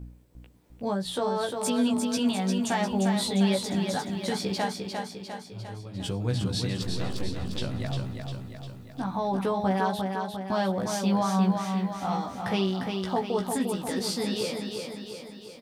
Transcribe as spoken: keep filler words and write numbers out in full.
我说今今年在乎事业成长，就写下写下写下写下。你说为什么事业成长对你很重要？然后我就回答说，因为我希望呃可以透过自己的事业。